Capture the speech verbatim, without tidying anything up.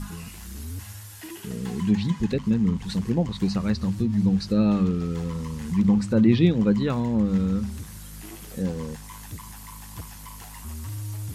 euh, de vie, peut-être même tout simplement, parce que ça reste un peu du gangsta, euh, du gangsta léger, on va dire. Hein, euh, euh,